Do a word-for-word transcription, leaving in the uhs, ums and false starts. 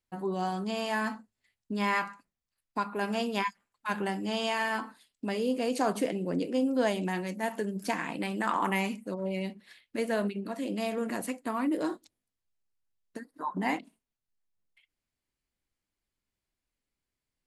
vừa nghe uh, nhạc, hoặc là nghe nhạc hoặc là nghe uh, mấy cái trò chuyện của những cái người mà người ta từng trải này nọ này, rồi bây giờ mình có thể nghe luôn cả sách nói nữa. Rất ổn đấy.